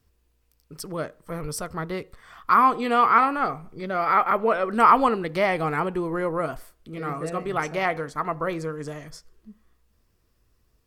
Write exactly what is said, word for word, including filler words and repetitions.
It's what, for him to suck my dick? I don't, you know, I don't know. You know, I, I want, no, I want him to gag on it. I'm going to do it real rough. You know, it's going to be like gaggers. I'm going to brazier his ass.